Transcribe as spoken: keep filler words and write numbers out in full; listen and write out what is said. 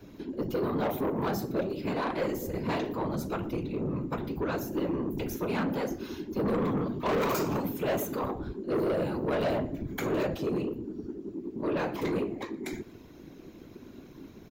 Tiene una forma súper ligera, es gel con unas partículas exfoliantes, tiene un olor muy fresco, eh, huele, huele a kiwi, huele a kiwi.